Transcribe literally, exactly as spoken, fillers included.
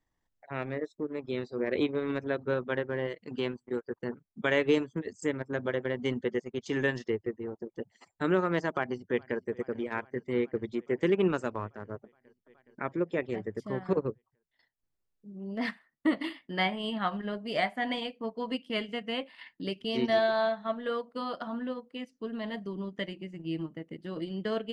हाँ, मेरे स्कूल में गेम्स वगैरह इवन मतलब बड़े-बड़े गेम्स भी होते थे। बड़े गेम्स में से मतलब बड़े-बड़े दिन पे जैसे कि चिल्ड्रंस डे पे भी होते थे। हम लोग हमेशा पार्टिसिपेट करते थे, कभी हारते थे, कभी जीतते थे, लेकिन मज़ा बहुत आता था। आप लोग क्या खेलते थे? अच्छा। खो-खो? न- नहीं, हम लोग भी ऐसा नहीं है, खो खो भी खेलते थे। जी, लेकिन जी। अ, हम लोग को हम लोग के स्कूल में ना दोनों तरीके से गेम होते थे, जो इंडोर